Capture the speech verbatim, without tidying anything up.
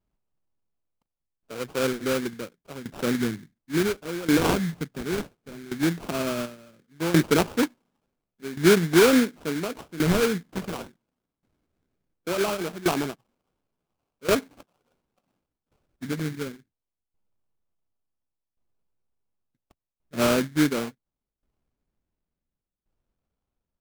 سؤال جامد ده، سؤال جامد. مين أول لاعب في التاريخ كان يجيب جول في نفسه يجيب جول في الماتش في نهاية كأس العالم؟ هو اللاعب الوحيد اللي عملها. إيه؟ يجيبها إزاي؟ آه جديد أهو.